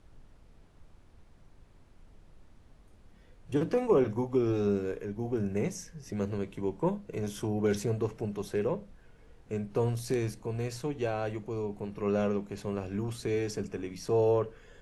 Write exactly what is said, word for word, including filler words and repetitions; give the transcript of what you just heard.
Yo tengo el Google, el Google Nest, si más no me equivoco, en su versión dos punto cero. Entonces, con eso ya yo puedo controlar lo que son las luces, el televisor,